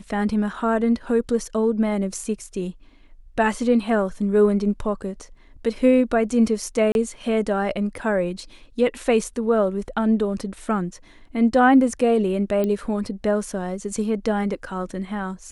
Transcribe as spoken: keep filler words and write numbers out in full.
found him a hardened, hopeless old man of sixty, battered in health and ruined in pocket, but who, by dint of stays, hair-dye, and courage, yet faced the world with undaunted front, and dined as gaily in bailiff-haunted Belsize as he had dined at Carlton House.